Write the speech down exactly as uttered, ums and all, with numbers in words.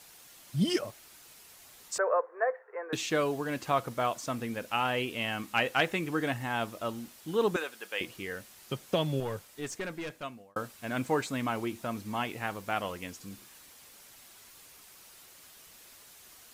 Yeah. So up next in the show, we're going to talk about something that I am... I, I think we're going to have a little bit of a debate here. The thumb war. It's going to be a thumb war, and unfortunately my weak thumbs might have a battle against them.